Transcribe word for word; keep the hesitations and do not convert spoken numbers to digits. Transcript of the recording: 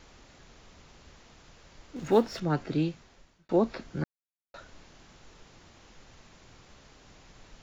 Вот смотри, вот